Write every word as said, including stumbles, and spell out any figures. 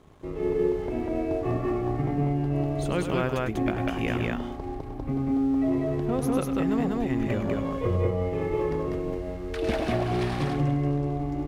So glad to be back here. How's the animal pen going?